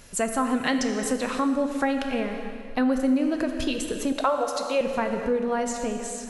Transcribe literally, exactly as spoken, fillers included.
as I saw him enter with such a humble, frank air, and with a new look of peace that seemed almost to beautify the brutalized face.